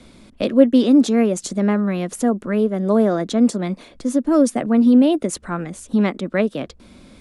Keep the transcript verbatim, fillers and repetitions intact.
It would be injurious to the memory of so brave and loyal a gentleman to suppose that when he made this promise, he meant to break it.